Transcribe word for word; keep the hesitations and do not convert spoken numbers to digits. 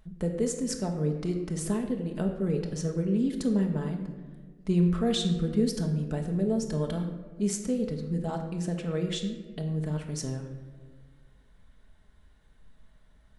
That this discovery did decidedly operate as a relief to my mind, the impression produced on me by the miller's daughter is stated without exaggeration and without reserve.